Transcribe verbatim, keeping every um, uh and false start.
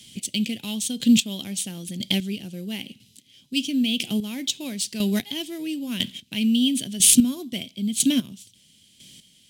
and could also control ourselves in every other way. We can make a large horse go wherever we want by means of a small bit in its mouth.